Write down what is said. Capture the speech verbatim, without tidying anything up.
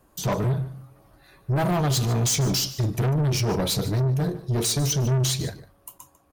L'obra narra les relacions entre una jove serventa i el seu senyor ancià.